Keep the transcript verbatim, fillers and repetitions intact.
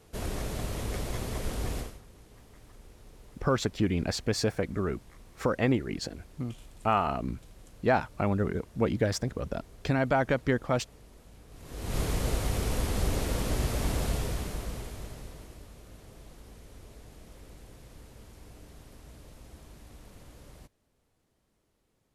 persecuting a specific group for any reason. Hmm. Um, yeah, I wonder what you guys think about that. Can I back up your question?